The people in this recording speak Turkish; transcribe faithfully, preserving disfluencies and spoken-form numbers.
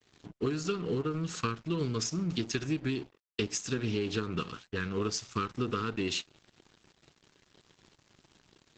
O yüzden oranın farklı olmasının getirdiği bir ekstra bir heyecan da var. Yani orası farklı, daha değişik.